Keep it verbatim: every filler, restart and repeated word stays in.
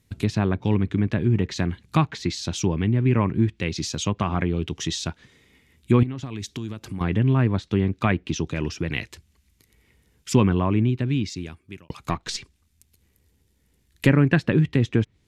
Kesällä kolmekymmentäyhdeksän kaksissa Suomen ja Viron yhteisissä sotaharjoituksissa, joihin osallistuivat maiden laivastojen kaikki sukellusveneet. Suomella oli niitä viisi ja Virolla kaksi. Kerroin tästä yhteistyöstä